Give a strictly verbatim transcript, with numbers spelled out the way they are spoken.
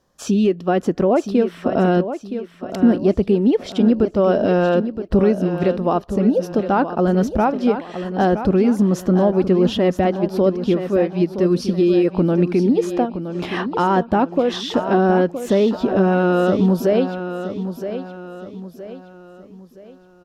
Ці двадцять років, ну, є такий міф, що нібито е, туризм врятував це місто, так, але насправді е, туризм становить лише п'ять відсотків від усієї економіки міста, а також е, цей е, музей, музей, музей